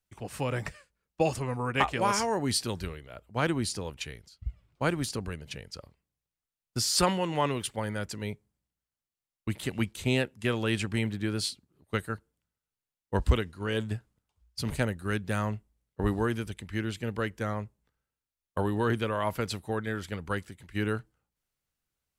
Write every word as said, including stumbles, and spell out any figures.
equal footing. Both of them are ridiculous. Uh, how are we still doing that? Why do we still have chains? Why do we still bring the chains out? Does someone want to explain that to me? We can't, we can't get a laser beam to do this quicker? Or put a grid, some kind of grid down? Are we worried that the computer is going to break down? Are we worried that our offensive coordinator is going to break the computer?